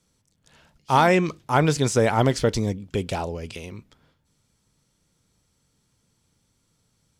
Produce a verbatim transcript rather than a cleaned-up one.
I'm I'm just gonna say I'm expecting a big Galloway game.